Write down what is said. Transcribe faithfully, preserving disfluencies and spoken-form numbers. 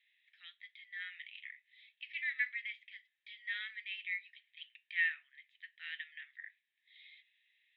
It's called the denominator. You can remember this because denominator, you can think down. It's the bottom number.